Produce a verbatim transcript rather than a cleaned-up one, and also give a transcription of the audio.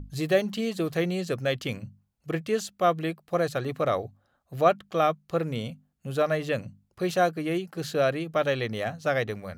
जिदाइनथि जौथाइनि जोबनायथिं British public फरायसालिफोराव ward club फोरनि नुजानायजों फैसा गैयै गोसोआरि बादायलायनाया जागायदोंमोन।